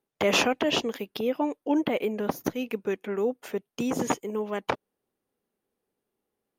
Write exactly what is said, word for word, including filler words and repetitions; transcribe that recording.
Der schottischen Regierung und der Industrie gebührt Lob für dieses innovative